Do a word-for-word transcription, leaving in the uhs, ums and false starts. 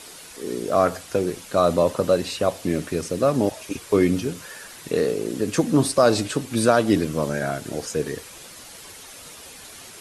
E, artık tabii galiba o kadar iş yapmıyor piyasada ama o çocuk oyuncu. E, çok nostaljik, çok güzel gelir bana yani o seri.